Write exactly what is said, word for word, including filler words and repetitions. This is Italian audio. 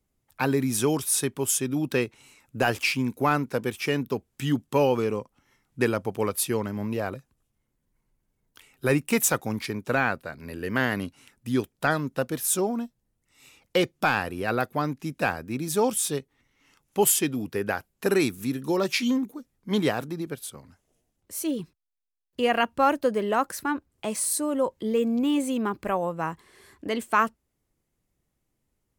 alle risorse possedute dal cinquanta per cento più povero della popolazione mondiale? La ricchezza concentrata nelle mani di ottanta persone è pari alla quantità di risorse possedute da tre virgola cinque miliardi di persone. Sì, il rapporto dell'Oxfam è solo l'ennesima prova del fatto